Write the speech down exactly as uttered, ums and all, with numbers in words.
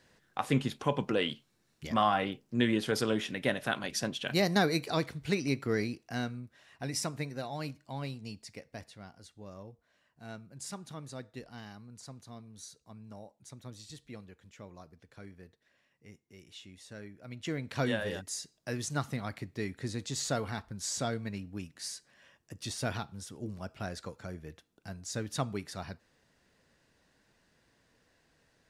I think is probably yeah. my New Year's resolution again, if that makes sense, Jack. Yeah, no, it, I completely agree. Um, and it's something that I, I need to get better at as well. Um, and sometimes I do, am, and sometimes I'm not. Sometimes it's just beyond your control, like with the COVID I- issue. So, I mean, during COVID, yeah, yeah. there was nothing I could do because it just so happens so many weeks. It just so happens that all my players got COVID. And so some weeks I had